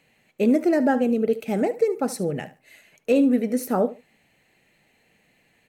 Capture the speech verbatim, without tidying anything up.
එන්නත ලබා ගැනීමට කැමැත්තෙන් පසු වුණත් එයින් විවිධ සෞඛ්‍ය